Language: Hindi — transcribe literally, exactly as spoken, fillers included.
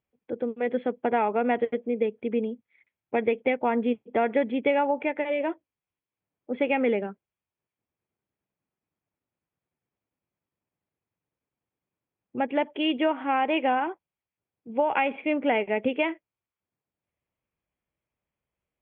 तो तुम्हें तो सब पता होगा, मैं तो इतनी देखती भी नहीं। पर देखते हैं कौन जीतता है, और जो जीतेगा वो क्या करेगा, उसे क्या मिलेगा? मतलब कि जो हारेगा वो आइसक्रीम खिलाएगा, ठीक है?